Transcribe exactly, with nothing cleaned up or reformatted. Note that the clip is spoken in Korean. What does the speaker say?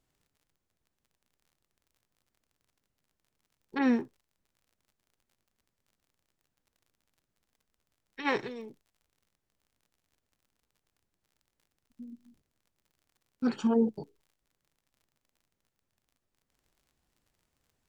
응, 응, 응. 아, 잘,